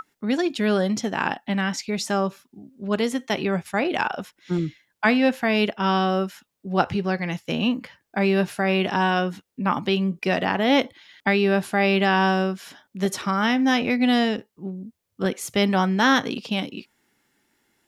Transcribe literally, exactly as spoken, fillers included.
really drill into that and ask yourself, what is it that you're afraid of? Mm. Are you afraid of what people are going to think? Are you afraid of not being good at it? Are you afraid of the time that you're going to like spend on that, that you can't, you,